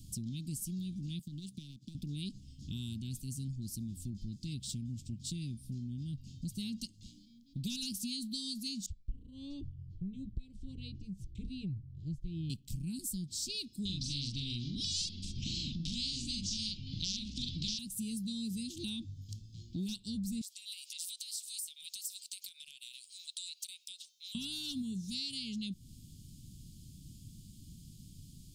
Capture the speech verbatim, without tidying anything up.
Ți-o mai găsim noi pe un iPhone doisprezece la patru lei? A, dar astea sunt huse, mă, full protection, nu știu ce, full, nu, asta e alte... Galaxy S douăzeci Pro New Perforated Screen. Asta e ecran sau ce cu optzeci de lei? Băieți, de ce? Galaxy S douăzeci la, la optzeci de lei. Deci vă dați și voi seama, uitați-vă câte camere are. Are unu, doi, trei, patru... Mamă, vere, ești ne...